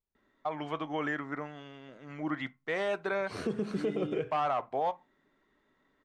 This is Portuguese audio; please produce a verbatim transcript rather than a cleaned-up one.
a luva do goleiro vira um, um muro de pedra e para a bola.